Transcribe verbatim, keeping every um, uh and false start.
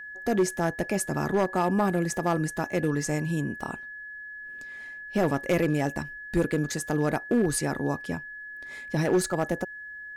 todistaa, että kestävää ruokaa on mahdollista valmistaa edulliseen hintaan. He ovat eri mieltä pyrkimyksestä luoda uusia ruokia, ja he uskovat, että